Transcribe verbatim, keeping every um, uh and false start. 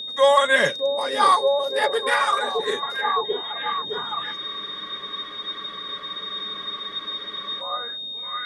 What's going on? Why y'all stepping down and shit?